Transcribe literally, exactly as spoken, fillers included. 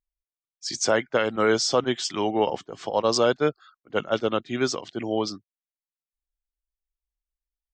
Sie zeigte ein neues Sonics-Logo auf der Vorderseite und ein alternatives auf den Hosen.